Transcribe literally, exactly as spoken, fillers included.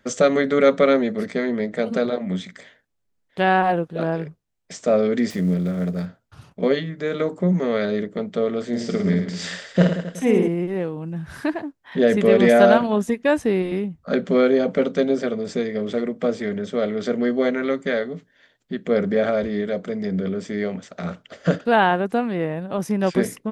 Está muy dura para mí porque a mí me encanta la música. Claro, Ah, eh, claro. Está durísimo, la verdad. Hoy de loco me voy a ir con todos los instrumentos. Sí, de una. Y ahí Si te gusta la podría, música, sí. ahí podría pertenecer, no sé, digamos, a agrupaciones o algo, ser muy bueno en lo que hago y poder viajar y ir aprendiendo los idiomas. Ah, Claro, también. O si no, pues sí.